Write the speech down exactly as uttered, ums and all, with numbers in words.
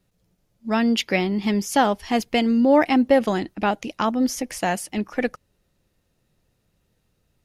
Rundgren himself has been more ambivalent about the album's success and critical.